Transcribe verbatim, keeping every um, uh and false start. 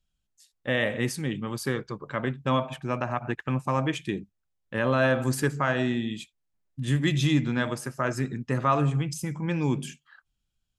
É, é isso mesmo. É Você, eu tô- acabei de dar uma pesquisada rápida aqui para não falar besteira. Ela é, você faz dividido, né? Você faz intervalos de vinte e cinco minutos.